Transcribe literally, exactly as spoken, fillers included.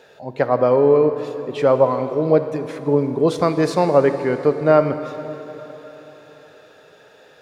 en Carabao, et tu vas avoir un gros mois de, une grosse fin de décembre avec Tottenham